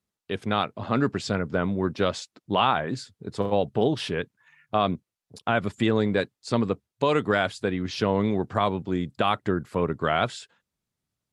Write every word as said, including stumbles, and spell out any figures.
if not one hundred percent of them, were just lies. It's all bullshit. Um, I have a feeling that some of the photographs that he was showing were probably doctored photographs.